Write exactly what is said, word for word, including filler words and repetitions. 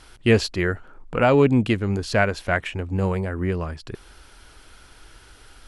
Yes, dear, but I wouldn't give him the satisfaction of knowing I realized it.